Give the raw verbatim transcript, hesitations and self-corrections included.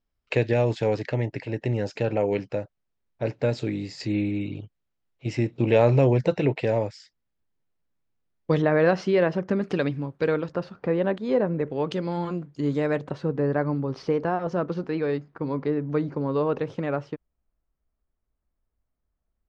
que allá, o sea, básicamente que le tenías que dar la vuelta al tazo y si, y si tú le das la vuelta te lo quedabas. Pues la verdad sí, era exactamente lo mismo, pero los tazos que habían aquí eran de Pokémon, llegué a ver tazos de Dragon Ball Z, o sea, por eso te digo, eh, como que voy como dos o tres generaciones.